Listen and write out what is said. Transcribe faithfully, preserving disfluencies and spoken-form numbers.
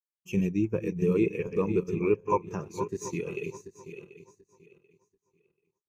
کندی و ادعای اقدام به ترور پاپ توسط سی آی ای